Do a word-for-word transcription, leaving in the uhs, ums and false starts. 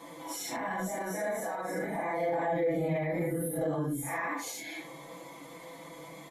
Um, some service dogs are provided under the American Food Facilities Act.